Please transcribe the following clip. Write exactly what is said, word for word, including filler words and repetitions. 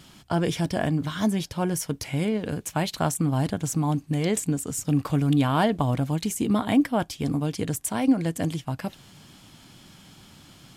Aber ich hatte ein wahnsinnig tolles Hotel, zwei Straßen weiter, das Mount Nelson. Das ist so ein Kolonialbau. Da wollte ich sie immer einquartieren und wollte ihr das zeigen und letztendlich war kaputt.